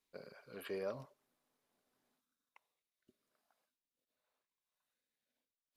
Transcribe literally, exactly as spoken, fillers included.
euh, réel.